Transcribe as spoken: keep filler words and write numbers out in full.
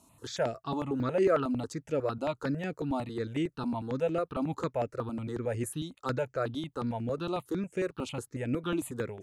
ವರ್ಷ ಅವರು ಮಲಯಾಳಂನ ಚಿತ್ರವಾದ ಕನ್ಯಾಕುಮಾರಿಯಲ್ಲಿ ತಮ್ಮ ಮೊದಲ ಪ್ರಮುಖ ಪಾತ್ರವನ್ನು ನಿರ್ವಹಿಸಿ ಅದಕ್ಕಾಗಿ ತಮ್ಮ ಮೊದಲ ಫಿಲ್ಮ್ಫೇರ್ ಪ್ರಶಸ್ತಿಯನ್ನು ಗಳಿಸಿದರು.